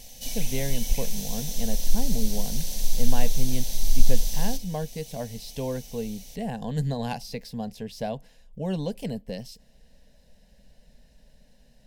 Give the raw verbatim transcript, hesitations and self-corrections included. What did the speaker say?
It's a very important one and a timely one, in my opinion, because as markets are historically down in the last six months or so, we're looking at this